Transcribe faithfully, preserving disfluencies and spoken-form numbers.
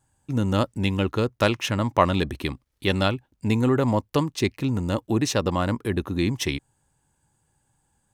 നിന്ന് നിങ്ങൾക്ക് തൽക്ഷണം പണം ലഭിക്കും, എന്നാൽ നിങ്ങളുടെ മൊത്തം ചെക്കിൽ നിന്ന് ഒരു ശതമാനം എടുക്കുകയും ചെയ്യും.